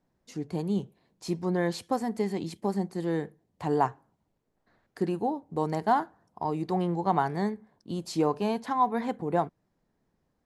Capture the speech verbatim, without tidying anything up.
줄 테니 지분을 십 퍼센트에서 이십 퍼센트를 달라. 그리고 너네가 어, 유동인구가 많은 이 지역에 창업을 해보렴.